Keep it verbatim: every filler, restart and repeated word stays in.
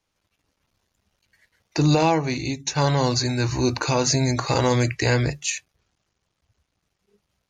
The larvae eat tunnels in the wood, causing economic damage.